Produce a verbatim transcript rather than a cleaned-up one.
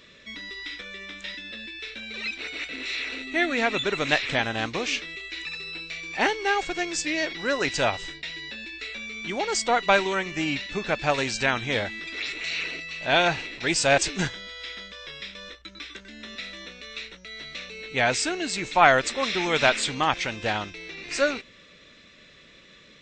Here we have a bit of a net cannon ambush. And now for things to get really tough. You want to start by luring the Puka Pellies down here. Uh, reset. Yeah, as soon as you fire, it's going to lure that Sumatran down. So,